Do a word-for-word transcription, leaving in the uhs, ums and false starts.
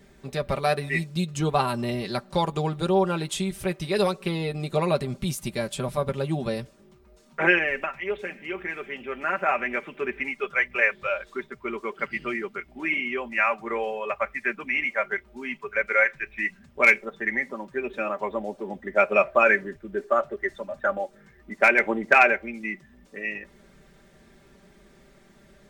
a parlare sì. di, di Giovane, l'accordo col Verona, le cifre, ti chiedo anche Nicolò la tempistica, ce la fa per la Juve? Eh, ma io senti, io credo che in giornata venga tutto definito tra i club, questo è quello che ho capito io, per cui io mi auguro la partita è domenica, per cui potrebbero esserci, ora il trasferimento non credo sia una cosa molto complicata da fare in virtù del fatto che insomma siamo Italia con Italia, quindi eh,